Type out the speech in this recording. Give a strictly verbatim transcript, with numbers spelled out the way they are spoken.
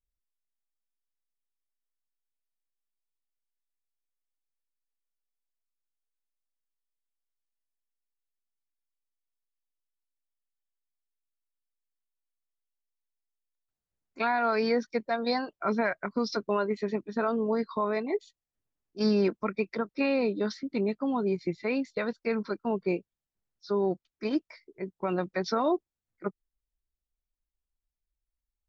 Claro, y es que también, o sea, justo como dices, empezaron muy jóvenes y porque creo que yo sí tenía como dieciséis, ya ves que él fue como que su peak eh, cuando empezó, creo